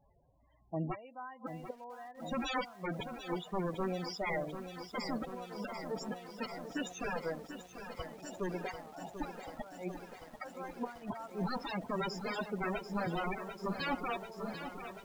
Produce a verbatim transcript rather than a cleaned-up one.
And day by day the Lord added to the number those who were being saved. This is the Lord of His children. Through the God. Mighty God, we thank you for this day, for the rest of our lives. We thank you